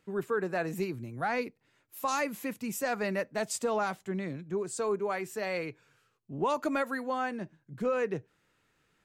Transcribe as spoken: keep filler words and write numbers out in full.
refer to that as evening, right? five fifty-seven, that's still afternoon. Do, so do I say, welcome everyone, good